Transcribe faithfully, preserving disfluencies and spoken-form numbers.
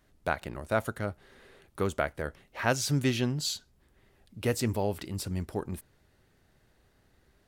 back in North Africa, goes back there, has some visions, gets involved in some important